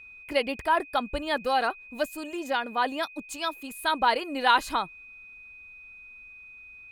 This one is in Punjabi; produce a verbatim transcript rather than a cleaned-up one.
ਕ੍ਰੈਡਿਟ ਕਾਰਡ ਕੰਪਨੀਆਂ ਦੁਆਰਾ ਵਸੂਲੀ ਜਾਣ ਵਾਲੀਆਂ ਉੱਚੀਆਂ ਫ਼ੀਸਾਂ ਬਾਰੇ ਨਿਰਾਸ਼ ਹਾਂ।